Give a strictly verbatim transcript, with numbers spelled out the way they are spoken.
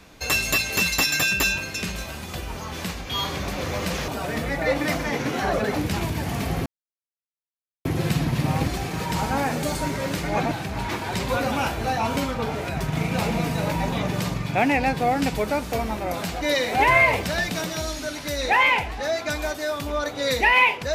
రండి ఎలా చూడండి ఫోటోకి చూడండి అందరూ. జై గంగాదేవి అమ్మవారికి.